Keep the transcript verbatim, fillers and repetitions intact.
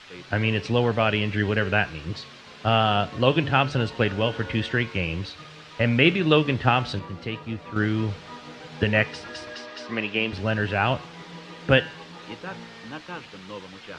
I mean, it's lower body injury, whatever that means. Uh, Logan Thompson has played well for two straight games. And maybe Logan Thompson can take you through the next many games Leonard's out. But